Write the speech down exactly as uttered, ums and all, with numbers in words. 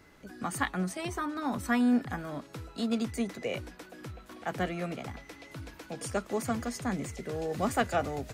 まあ、さあの声優さんのサインあのいいねリツイートで当たるよみたいな企画を参加したんですけど、まさかの